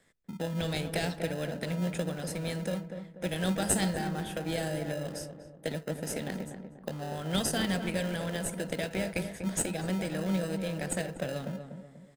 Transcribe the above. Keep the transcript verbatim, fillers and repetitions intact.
vos no medicás, pero bueno, tenés mucho conocimiento, pero no pasa en la mayoría de los, de los profesionales. Como no saben aplicar una buena psicoterapia, que es básicamente lo único que tienen que hacer, perdón.